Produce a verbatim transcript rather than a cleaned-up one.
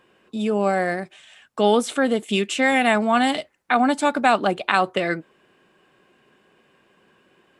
your goals for the future. And I want to, I want to talk about like out there